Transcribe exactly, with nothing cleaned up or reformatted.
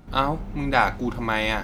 เอ้ามึงด่ากูทำไมอ่ะ